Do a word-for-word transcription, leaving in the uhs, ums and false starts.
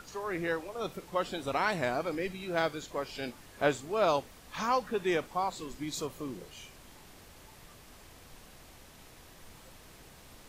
story here, one of the questions that I have, and maybe you have this question as well, how could the apostles be so foolish?